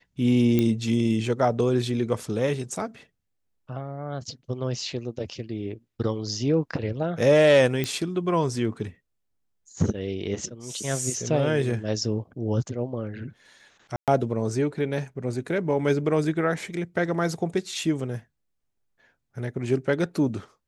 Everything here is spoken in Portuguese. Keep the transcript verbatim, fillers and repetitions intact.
e de jogadores de League of Legends, sabe? Ah, tipo no estilo daquele Bronzilcre lá? É, no estilo do Bronzilcre. Sei, esse eu não tinha Você visto ainda, manja? mas o, o outro eu manjo. Ah, do Bronzilcre, né? Bronzilcre é bom, mas o Bronzilcre eu acho que ele pega mais o competitivo, né? O Boneco do Gelo pega tudo.